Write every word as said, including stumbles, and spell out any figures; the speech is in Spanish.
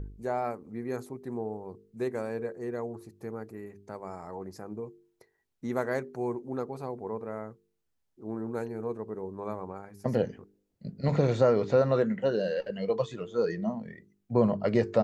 ya vivía en su última década, era, era un sistema que estaba agonizando, iba a caer por una cosa o por otra, un, un año en otro, pero no daba más ese Hombre, sistema. nunca se sabe. Ustedes no tienen redes. En Europa sí los hay, ¿no? Y, bueno, aquí está.